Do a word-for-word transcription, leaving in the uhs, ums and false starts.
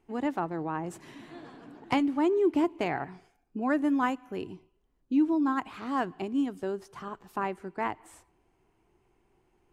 What if otherwise? And when you get there, more than likely, you will not have any of those top five regrets.